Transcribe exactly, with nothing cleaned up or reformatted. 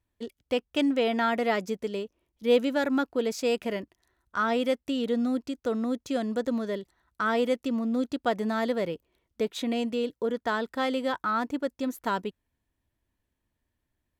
തെക്കൻ വേണാട് രാജ്യത്തിലെ രവിവർമ്മ കുലശേഖരൻ (ആയിരത്തിയിരുന്നൂറ്റിതൊണ്ണൂറ്റിയൊൻപത് മുതൽ ആയിരത്തിമുന്നൂറ്റിപതിനാല് വരെ) ദക്ഷിണേന്ത്യയിൽ ഒരു താൽക്കാലിക ആധിപത്യം സ്ഥാപിക്കാൻ ശ്രമിച്ചു.